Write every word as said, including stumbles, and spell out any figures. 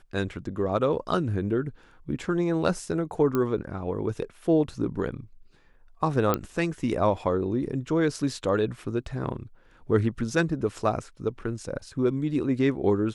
entered the grotto unhindered, returning in less than a quarter of an hour with it full to the brim. Avenant thanked the owl heartily and joyously started for the town, where he presented the flask to the princess, who immediately gave orders